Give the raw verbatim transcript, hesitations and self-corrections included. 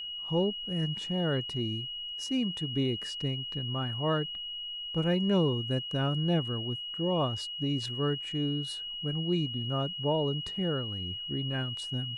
Hope and charity seem to be extinct in my heart, but I know that Thou never withdrawest these virtues when we do not voluntarily renounce them.